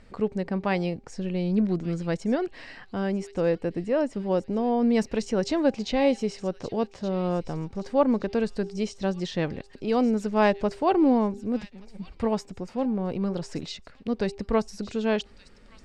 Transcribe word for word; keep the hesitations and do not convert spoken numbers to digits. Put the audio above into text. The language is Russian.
крупной компании, к сожалению, не буду называть имен, не стоит это делать, вот. Но он меня спросил, а чем вы отличаетесь вот от там, платформы, которая стоит в десять раз дешевле? И он называет платформу, ну, просто платформу email-рассыльщик. Ну, то есть ты просто загружаешь